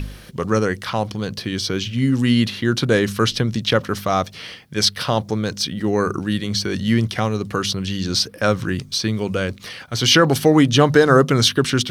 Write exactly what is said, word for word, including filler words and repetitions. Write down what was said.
but rather a compliment to you. So as you read here today, First Timothy chapter five, this complements your reading so that you encounter the person of Jesus every single day. Uh, so Cheryl, before we jump in or open the scriptures to